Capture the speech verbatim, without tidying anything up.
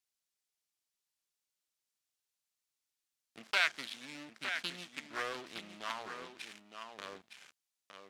In fact, as you continue to grow in knowledge, in knowledge of